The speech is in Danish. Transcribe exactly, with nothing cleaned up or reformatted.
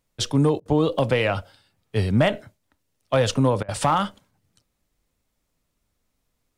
Jeg skulle nå både at være øh, mand, og jeg skulle nå at være far,